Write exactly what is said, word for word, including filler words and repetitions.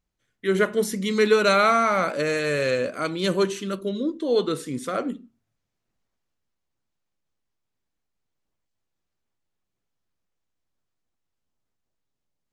eu já consegui melhorar é, a minha rotina como um todo, assim, sabe?